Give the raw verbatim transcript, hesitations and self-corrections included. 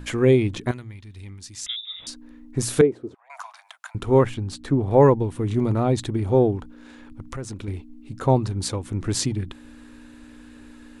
Rage animated him as he sat. His face was wrinkled into contortions too horrible for human eyes to behold, but presently he calmed himself and proceeded.